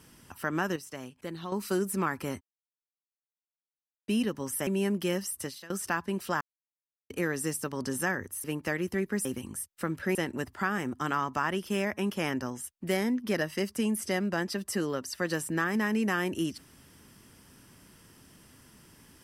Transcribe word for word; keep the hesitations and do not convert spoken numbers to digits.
for Mother's Day than Whole Foods Market. Beatable premium gifts to show-stopping flowers. Irresistible desserts, saving thirty-three percent savings from present with Prime on all body care and candles. Then get a fifteen-stem bunch of tulips for just nine ninety-nine each.